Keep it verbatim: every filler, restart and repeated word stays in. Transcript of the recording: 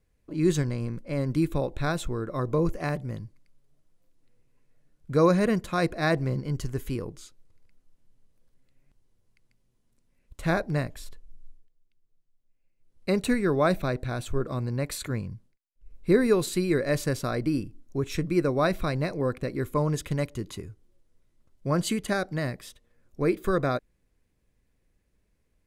username and default password are both admin. Go ahead and type admin into the fields. Tap Next. Enter your Wi-Fi password on the next screen. Here you'll see your S S I D, which should be the Wi-Fi network that your phone is connected to. Once you tap Next, wait for about